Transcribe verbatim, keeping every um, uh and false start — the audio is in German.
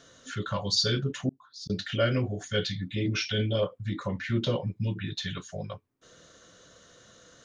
Für Karussellbetrug sind kleine hochwertige Gegenstände wie Computer und Mobiltelefone.